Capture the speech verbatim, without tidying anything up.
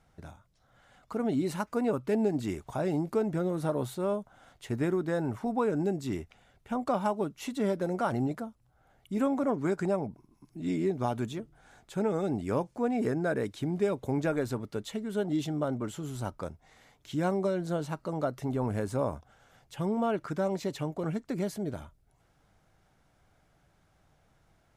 그러면 이 사건이 어땠는지, 과연 인권 변호사로서 제대로 된 후보였는지 평가하고 취재해야 되는 거 아닙니까? 이런 거는 왜 그냥 놔두지요? 저는 여권이 옛날에 김대엽 공작에서부터 최규선 이십만 불 수수 사건, 기안건설 사건 같은 경우 해서 정말 그 당시에 정권을 획득했습니다.